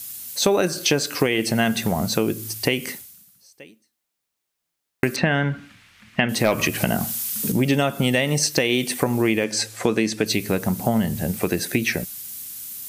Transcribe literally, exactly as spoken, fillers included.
So let's just create an empty one. So it take state, return empty object for now. We do not need any state from Redux for this particular component and for this feature.